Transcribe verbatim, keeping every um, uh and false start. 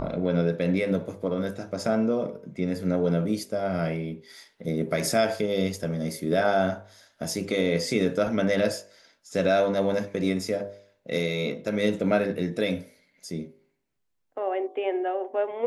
Ah, bueno, dependiendo pues por dónde estás pasando, tienes una buena vista, hay eh, paisajes, también hay ciudad, así que sí, de todas maneras será una buena experiencia eh, también el tomar el, el tren, sí. Oh, entiendo. Fue